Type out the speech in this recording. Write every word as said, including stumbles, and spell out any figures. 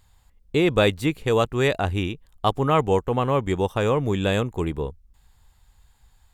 এই বাহ্যিক সেৱাটোৱে আহি আপোনাৰ বৰ্তমানৰ ব্যৱসায়ৰ মূল্যায়ন কৰিব।